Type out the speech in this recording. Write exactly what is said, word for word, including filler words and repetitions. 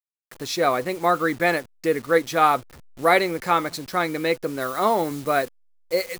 the show. I think Marguerite Bennett did a great job writing the comics and trying to make them their own, but it,